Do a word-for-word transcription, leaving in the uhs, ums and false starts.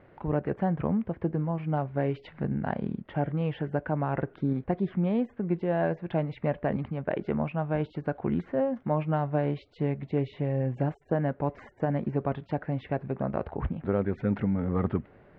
w radiocentrum, to wtedy można wejść w najczarniejsze zakamarki takich miejsc, gdzie zwyczajny śmiertelnik nie wejdzie. Można wejść za kulisy, można wejść gdzieś za scenę, pod scenę i zobaczyć, jak ten świat wygląda od kuchni. Do radiocentrum warto